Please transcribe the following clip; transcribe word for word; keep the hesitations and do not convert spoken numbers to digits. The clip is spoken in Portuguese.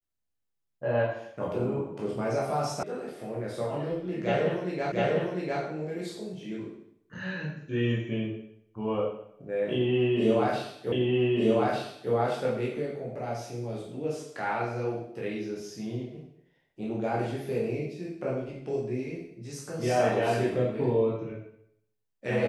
É, Não, para os mais afastados, telefone, é só quando eu ligar, eu vou ligar, eu vou ligar com o número escondido, sim, sim. Boa. né? Eu E, acho, eu, eu acho, eu acho também que eu ia comprar assim umas duas casas ou três assim, em lugares diferentes, para mim poder descansar o viajar de um canto pro cérebro. outro.